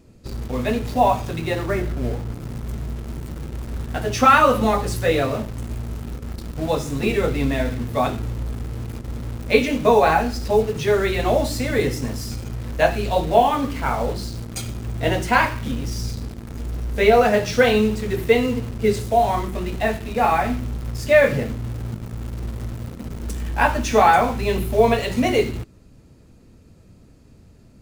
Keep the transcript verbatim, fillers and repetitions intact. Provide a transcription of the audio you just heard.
or of any plot to begin a rape war. At the trial of Marcus Fayella, who was the leader of the American Front, Agent Boaz told the jury in all seriousness that the alarm cows and attack geese Fayella had trained to defend his farm from the F B I scared him. At the trial, the informant admitted